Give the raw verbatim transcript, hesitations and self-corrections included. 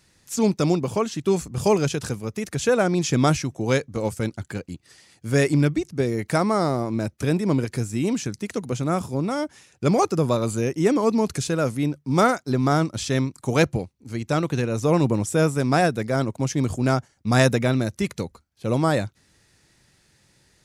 צום טמון בכל שיתוף, בכל רשת חברתית, קשה להאמין שמשהו קורה באופן אקראי. ואם נביט בכמה מהטרנדים המרכזיים של טיקטוק בשנה האחרונה, למרות הדבר הזה, יהיה מאוד מאוד קשה להבין מה למען השם קורה פה. ואיתנו כדי לעזור לנו בנושא הזה, מאיה דגן, או כמו שהיא מכונה, מאיה דגן מהטיקטוק. שלום מאיה.